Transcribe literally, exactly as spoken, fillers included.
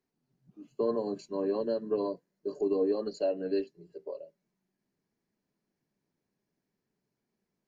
دوستان و آشنایانم را به خدایان سرنوشت می سپارم.